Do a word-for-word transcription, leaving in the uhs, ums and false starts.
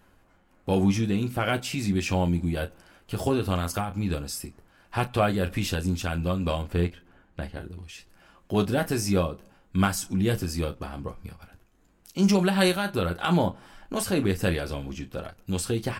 با وجود این فقط چیزی به شما میگوید که خودتان از قبل میدانستید، حتی اگر پیش از این چندان به آن فکر نکرده باشید. قدرت زیاد مسئولیت زیاد به همراه می آورد. این جمله حقیقت دارد، اما نسخه بهتری از آن وجود دارد. نسخه‌ای که